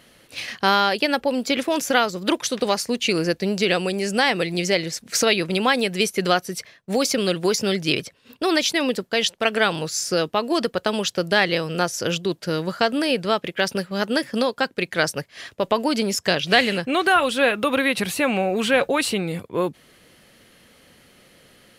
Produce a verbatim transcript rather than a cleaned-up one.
Я напомню, телефон сразу. Вдруг что-то у вас случилось за эту неделю, а мы не знаем или не взяли в свое внимание. двести двадцать восемь ноль восемь ноль девять. Ну, начнем мы, конечно, программу с погоды, потому что далее у нас ждут выходные, два прекрасных выходных, но как прекрасных? По погоде не скажешь, да, Лена? Ну да, уже добрый вечер всем, уже осень.